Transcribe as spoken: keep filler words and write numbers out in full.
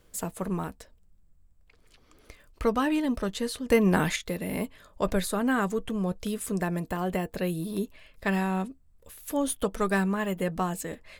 s-a format. Probabil în procesul de naștere, o persoană a avut un motiv fundamental de a trăi, care a fost o programare de bază